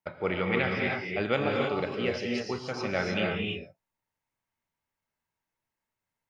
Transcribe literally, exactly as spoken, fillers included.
por el homenaje al ver las fotografías expuestas en la avenida.